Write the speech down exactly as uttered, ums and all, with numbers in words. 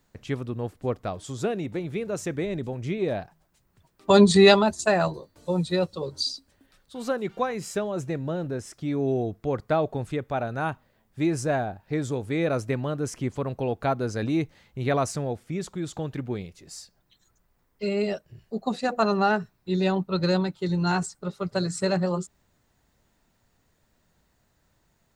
Ativa do novo portal. Suzane, bem-vinda à C B N, bom dia. Bom dia, Marcelo. Bom dia a todos. Suzane, quais são as demandas que o portal Confia Paraná visa resolver, as demandas que foram colocadas ali em relação ao fisco e os contribuintes? É, o Confia Paraná, ele é um programa que ele nasce para fortalecer a relação